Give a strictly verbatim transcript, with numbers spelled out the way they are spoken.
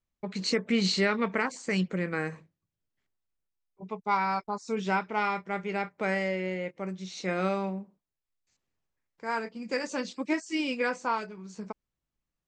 O que tinha pijama pra sempre, né? Roupa pra, pra sujar, pra, pra virar pé, pano de chão. Cara, que interessante. Porque assim, engraçado, você fala.